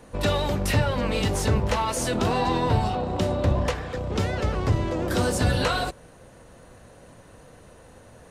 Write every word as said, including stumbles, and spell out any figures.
Don't tell me it's impossible, 'cause I love